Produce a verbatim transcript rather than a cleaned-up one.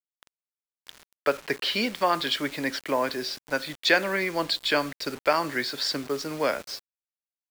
But the key advantage we can exploit is that you generally want to jump to the boundaries of symbols and words.